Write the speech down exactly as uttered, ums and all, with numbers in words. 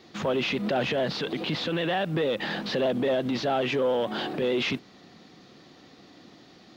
fuori città, cioè chi suonerebbe sarebbe a disagio per i cittadini